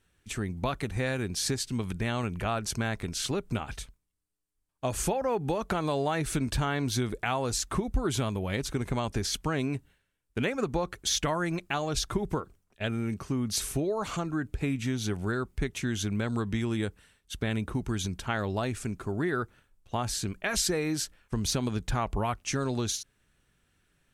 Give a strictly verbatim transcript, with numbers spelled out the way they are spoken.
featuring Buckethead and System of a Down and Godsmack and Slipknot. A photo book on the life and times of Alice Cooper is on the way. It's going to come out this spring. The name of the book, Starring Alice Cooper, and it includes four hundred pages of rare pictures and memorabilia spanning Cooper's entire life and career, plus some essays from some of the top rock journalists.